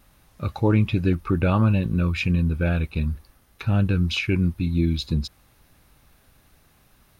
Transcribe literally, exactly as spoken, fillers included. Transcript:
According to the predominant notion in the Vatican, condoms shouldn't be used in